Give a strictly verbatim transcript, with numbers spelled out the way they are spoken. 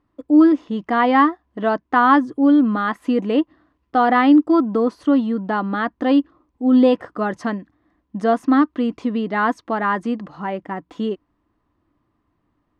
उल हिकाया र ताज उल मासिरले तराइनको दोस्रो युद्ध मात्रै उल्लेख गर्छन्, जसमा पृथ्वीराज पराजित भएका थिए।